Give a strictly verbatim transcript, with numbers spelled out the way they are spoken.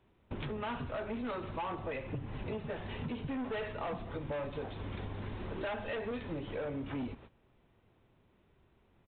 Macht nicht nur in Frauenprojekten. Ich bin selbst ausgebeutet. Das erhöht mich irgendwie.